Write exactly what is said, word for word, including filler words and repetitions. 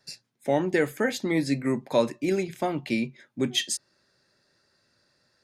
formed their first music group called Ely Funky, which